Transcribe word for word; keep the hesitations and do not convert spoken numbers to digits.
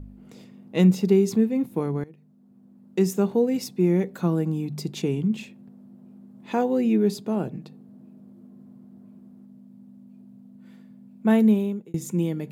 And today's moving forward, is the Holy Spirit calling you to change? How will you respond? My name is Nia McKenna.